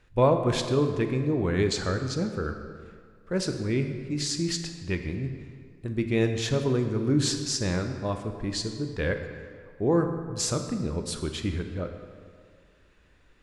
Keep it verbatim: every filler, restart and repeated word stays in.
Bob was still digging away as hard as ever. Presently he ceased digging and began shoveling the loose sand off a piece of the deck, or something else which he had got